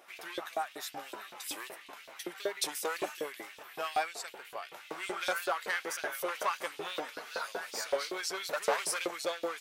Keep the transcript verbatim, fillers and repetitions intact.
three o'clock this morning. Three? Two thirty? Two thirty? Thirty. No, I was up at five. We left our campus at four o'clock in the morning. Oh my gosh. So it was, it was brutal, but it was all worth it.